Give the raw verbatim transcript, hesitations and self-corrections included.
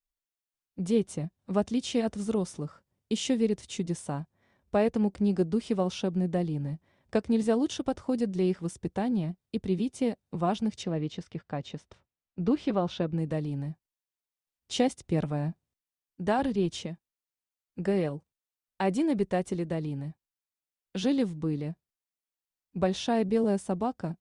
Дети, в отличие от взрослых, еще верят в чудеса, поэтому книга «Духи волшебной долины» как нельзя лучше подходит для их воспитания и привития важных человеческих качеств. Духи волшебной долины. Часть первая. Дар речи. Гаэл. Один обитатели долины. Жили-в-были. Большая белая собака